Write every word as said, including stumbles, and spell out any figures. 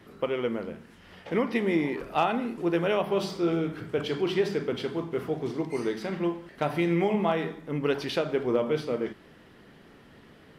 părerile mele. În ultimii ani, U D M R a fost perceput și este perceput pe focus grupuri, de exemplu, ca fiind mult mai îmbrățișat de Budapesta decât